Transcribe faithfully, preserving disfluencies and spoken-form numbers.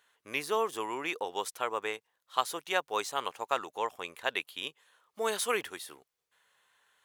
নিজৰ জৰুৰী অৱস্থাৰ বাবে সাঁচতীয়া পইচা নথকা লোকৰ সংখ্যা দেখি মই আচৰিত হৈছোঁ।